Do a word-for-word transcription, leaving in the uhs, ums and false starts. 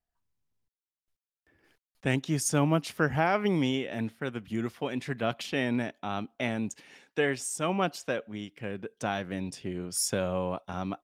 Thank you so much for having me and for the beautiful introduction. Um, and there's so much that we could dive into. So um,